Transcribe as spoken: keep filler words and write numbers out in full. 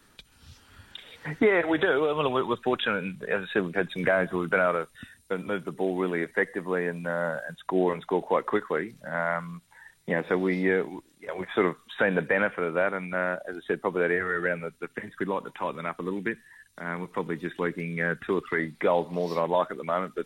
Yeah, we do. Well, we're fortunate. As I said, we've had some games where we've been able to move the ball really effectively and uh, and score and score quite quickly. Um, you know, so we uh, you know, we've sort of seen the benefit of that. And uh, as I said, probably that area around the defence, we'd like to tighten it up a little bit. Uh, we're probably just leaking uh, two or three goals more than I'd like at the moment, but